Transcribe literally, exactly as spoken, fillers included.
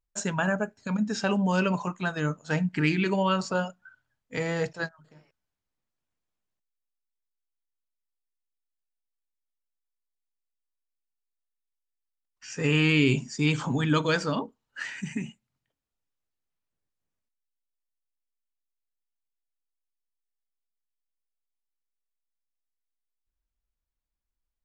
semana prácticamente sale un modelo mejor que el anterior. O sea, es increíble cómo avanza eh, esta tecnología. Sí, sí, fue muy loco eso, ¿no?